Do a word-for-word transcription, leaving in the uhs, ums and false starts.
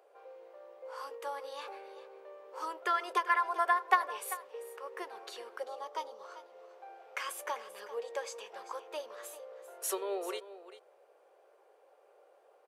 本当に本当に宝物だったんです。僕の記憶の中にもかすかな名残として残っています。その折